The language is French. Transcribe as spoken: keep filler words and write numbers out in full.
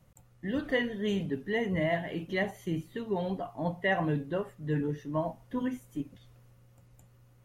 L'hôtellerie de plein air est classée seconde en termes d'offre de logements touristiques.